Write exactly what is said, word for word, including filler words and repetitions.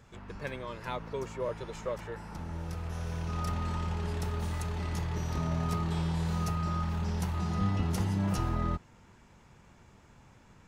depending on how close you are to the structure.